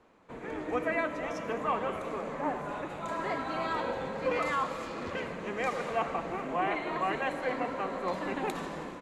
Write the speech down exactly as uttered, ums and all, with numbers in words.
我在要觉醒的时候我就死了。那你今天要今天要？也没有不知道，我还我还在睡梦当中。